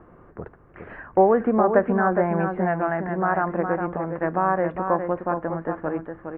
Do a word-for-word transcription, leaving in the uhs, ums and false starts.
O ultimă pe final de emisiune, doamne primar, am pregătit o întrebare. Știu că au fost foarte multe solicitări.